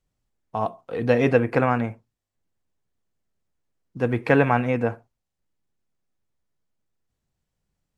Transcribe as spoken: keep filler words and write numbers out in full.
اه، ده ايه؟ ده بيتكلم عن ايه؟ ده بيتكلم عن ايه ده؟